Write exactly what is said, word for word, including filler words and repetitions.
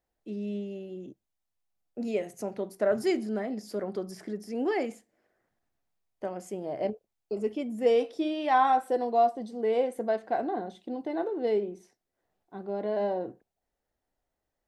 E, e eles são todos traduzidos, né? Eles foram todos escritos em inglês. Então, assim, é, é coisa que dizer que, ah, você não gosta de ler, você vai ficar. Não, acho que não tem nada a ver isso. Agora,